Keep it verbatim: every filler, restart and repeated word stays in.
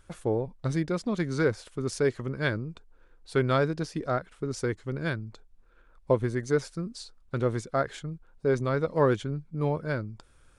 Therefore, as he does not exist for the sake of an end, so neither does he act for the sake of an end. Of his existence and of his action there is neither origin nor end.